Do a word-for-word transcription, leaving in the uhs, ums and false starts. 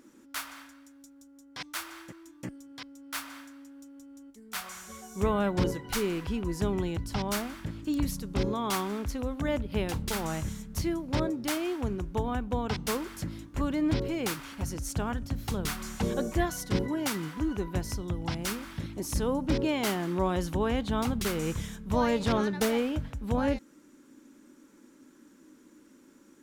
Roy was a pig, he was only a toy. He used to belong to a red-haired boy. Till one day when the boy bought a boat, put in the pig as it started to float. A gust of wind blew the vessel away, and so began Roy's voyage on the bay. Voyage on the bay, voyage